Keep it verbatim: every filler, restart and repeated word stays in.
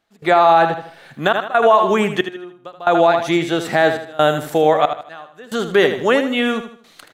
God, not by what we do, but by what Jesus has done for us. Now, this is big. When you